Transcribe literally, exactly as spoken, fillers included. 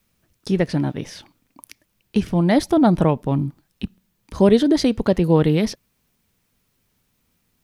Κοίταξε να δεις. Οι φωνές των ανθρώπων χωρίζονται σε υποκατηγορίες